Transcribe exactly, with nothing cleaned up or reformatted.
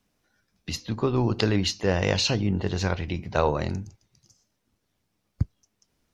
Piztuko dugu telebista, ea saio interesgarririk dagoen.